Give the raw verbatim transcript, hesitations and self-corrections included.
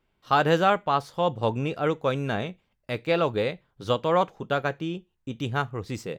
সাত হাজাৰ পাঁচশ ভগ্নী আৰু কন্যাই একেলগে যঁতৰত সূতা কাটি ইতিহাস ৰচিছে